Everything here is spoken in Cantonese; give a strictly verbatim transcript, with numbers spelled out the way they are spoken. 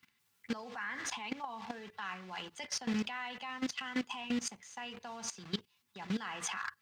老闆請我去大圍積信街間餐廳食西多士飲奶茶